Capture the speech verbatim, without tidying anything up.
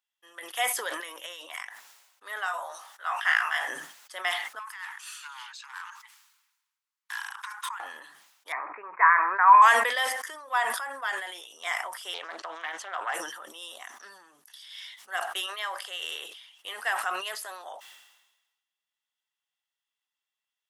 มันแค่ส่วนหนึ่งเองอ่ะเมื่อเราลองหามันใช่ไหมต้องการพักผ่อนอย่างจริงจังนอนไปเลยครึ่งวันค่อนวันอะไรอย่างเงี้ยโอเคมันตรงนั้นสำหรับวัยคุณโทนี่อ่ะอืมสำหรับปิ๊งเนี่ยโอเคปิ๊งต้องการความเงียบสงบ